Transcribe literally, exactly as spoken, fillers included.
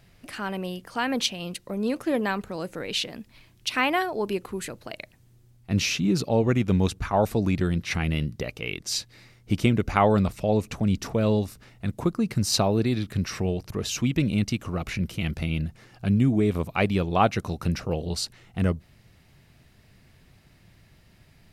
economy, climate change, or nuclear non-proliferation, China will be a crucial player. And Xi is already the most powerful leader in China in decades. He came to power in the fall of twenty twelve and quickly consolidated control through a sweeping anti-corruption campaign, a new wave of ideological controls, and a